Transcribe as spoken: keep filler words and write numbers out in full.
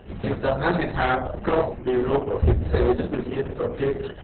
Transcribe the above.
จากนั้นเนี่ยทางก็มีรูปของที่เซลล์จะเป็นที่ประเภท